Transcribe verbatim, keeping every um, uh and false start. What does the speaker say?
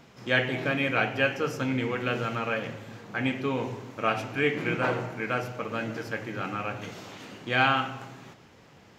या ठिकाणी राज्याचा संघ निवडला जाणार आहे आणि तो राष्ट्रीय क्रीडा क्रीडा स्पर्धांच्यासाठी जाणार आहे। या